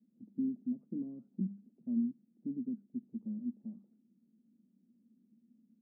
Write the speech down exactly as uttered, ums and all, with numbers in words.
zählt maximal fünfzig Gramm zugesetzten Zucker am Tag.